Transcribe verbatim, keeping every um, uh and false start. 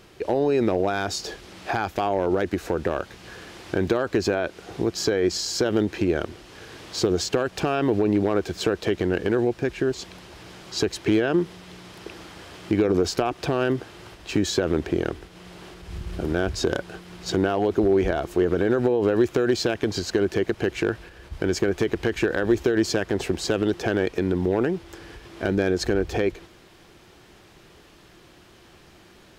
only in the last half hour right before dark. And dark is at, let's say, seven p m So the start time of when you wanted to start taking the interval pictures, six p m You go to the stop time, choose seven p m And that's it. So now look at what we have. We have an interval of every thirty seconds it's going to take a picture. And it's going to take a picture every thirty seconds from seven to ten in the morning. And then it's going to take